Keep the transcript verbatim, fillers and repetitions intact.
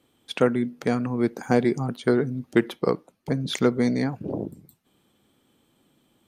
Studied piano with Harry Archer in Pittsburgh, Pennsylvania.